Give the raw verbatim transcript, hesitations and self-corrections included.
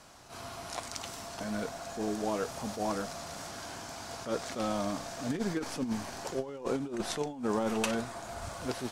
and it will water, pump water. But uh, I need to get some oil into the cylinder right away. This is